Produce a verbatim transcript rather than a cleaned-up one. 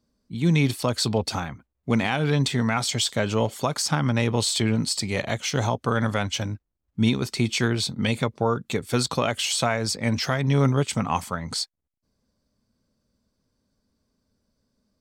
You need flexible time. When added into your master schedule, FlexTime enables students to get extra help or intervention, meet with teachers, make up work, get physical exercise, and try new enrichment offerings.